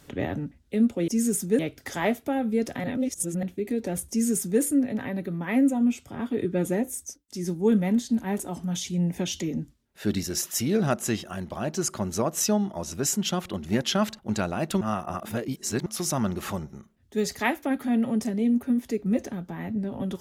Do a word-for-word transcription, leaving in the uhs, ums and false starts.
werden. Im Projekt dieses Projekt greifbar wird ein Wissen entwickelt, das dieses Wissen in eine gemeinsame Sprache übersetzt, die sowohl Menschen als auch Maschinen verstehen. Für dieses Ziel hat sich ein breites Konsortium aus Wissenschaft und Wirtschaft unter Leitung A A V I zusammengefunden. Durch Greifbar können Unternehmen künftig Mitarbeitende und